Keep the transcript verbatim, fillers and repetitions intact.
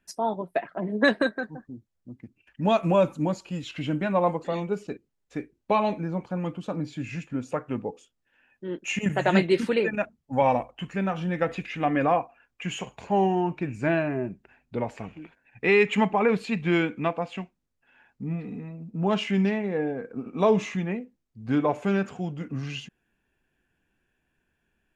C'est pas en refaire. Ok, ok. Moi, moi, moi, ce qui, ce que j'aime bien dans la boxe thaïlandaise, c'est, c'est pas l'en- les entraînements et tout ça, mais c'est juste le sac de boxe. Mm. Tu Ça permet de vides toute défouler. l'éner- voilà, toute l'énergie négative, tu la mets là, tu sors tranquille, zen de la salle. Mm. Et tu m'as parlé aussi de natation. M- Moi, je suis né, euh, là où je suis né, de la fenêtre où, de- où je